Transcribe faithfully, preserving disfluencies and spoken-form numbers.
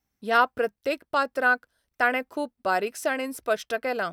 ह्या प्रत्येक पात्रांक ताणें खूब बारीकसाणेन स्पश्ट केलां.